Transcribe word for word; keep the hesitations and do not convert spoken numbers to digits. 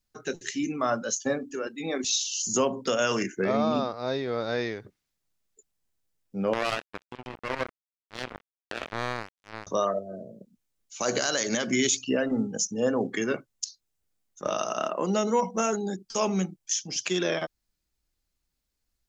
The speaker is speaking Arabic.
التدخين مع الاسنان بتبقى الدنيا مش ظابطه قوي، فاهمني؟ اه ايوه ايوه. ان هو فجأة لقيناه بيشكي يعني من أسنانه وكده، فقلنا نروح بقى نطمن، مش مشكلة يعني.